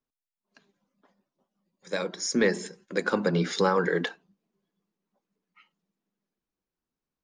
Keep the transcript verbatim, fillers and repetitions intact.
Without Smith, the company floundered.